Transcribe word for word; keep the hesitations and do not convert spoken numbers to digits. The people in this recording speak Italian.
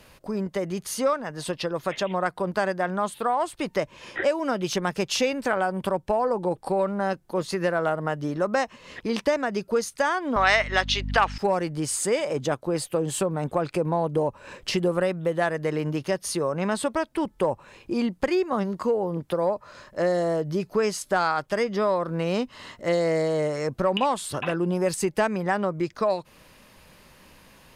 quinta edizione, adesso ce lo facciamo raccontare dal nostro ospite, e uno dice: ma che c'entra l'antropologo con Considera l'armadillo? Beh, il tema di quest'anno è la città fuori di sé, e già questo insomma in qualche modo ci dovrebbe dare delle indicazioni, ma soprattutto il primo incontro eh, di questa tre giorni eh, promossa dall'Università Milano Bicocca